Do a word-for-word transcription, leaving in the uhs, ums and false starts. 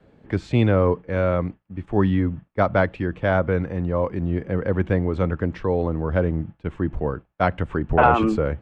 casino um, before you got back to your cabin and y'all and you everything was under control and we're heading to Freeport, back to Freeport, um, I should say.